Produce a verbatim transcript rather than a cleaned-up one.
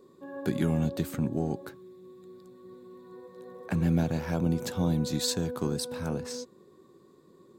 but you're on a different walk. And no matter how many times you circle this palace,